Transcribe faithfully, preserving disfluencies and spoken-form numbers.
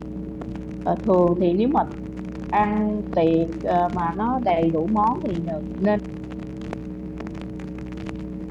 Ờ, thường thì nếu mà ăn tiệc ờ, mà nó đầy đủ món thì nên